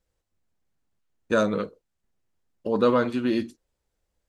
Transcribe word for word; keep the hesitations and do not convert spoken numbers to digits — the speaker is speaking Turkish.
Yani o da bence bir et-